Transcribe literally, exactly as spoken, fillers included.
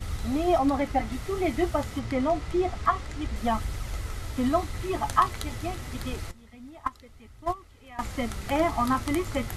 Mais on aurait perdu tous les deux parce que c'est l'Empire assyrien. C'est l'Empire assyrien qui, qui régnait à cette époque et à cette ère. On appelait cette